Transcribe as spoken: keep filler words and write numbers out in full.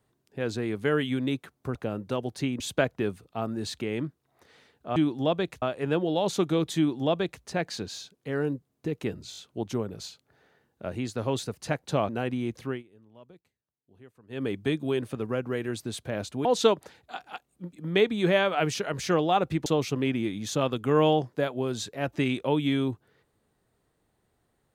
has a, a very unique on Double T perspective on this game. Uh, to Lubbock, uh, and then we'll also go to Lubbock, Texas. Aaron Dickens will join us. Uh, he's the host of Tech Talk ninety-eight point three in Lubbock. We'll hear from him. A big win for the Red Raiders this past week. Also, uh, maybe you have, I'm sure, I'm sure a lot of people on social media, you saw the girl that was at the O U